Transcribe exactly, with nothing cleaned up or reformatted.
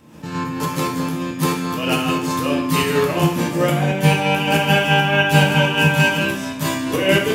But I'm stuck here on the grass.